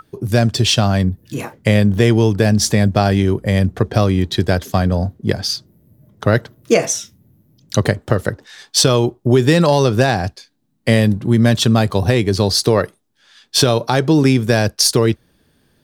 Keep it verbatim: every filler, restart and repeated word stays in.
them to shine. Yeah. And they will then stand by you and propel you to that final yes. Correct? Yes. Okay, perfect. So within all of that, and we mentioned Michael Haig, his whole story. So I believe that story